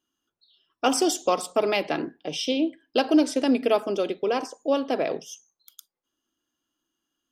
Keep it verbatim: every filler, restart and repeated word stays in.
Els seus ports permeten, així, la connexió de micròfons auriculars o altaveus.